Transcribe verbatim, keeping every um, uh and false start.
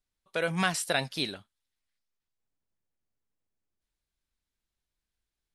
pero es más tranquilo.